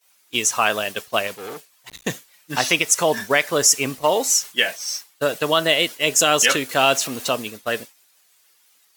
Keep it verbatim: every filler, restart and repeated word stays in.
is Highlander playable. I think it's called Reckless Impulse. Yes. The the one that exiles yep. two cards from the top and you can play them.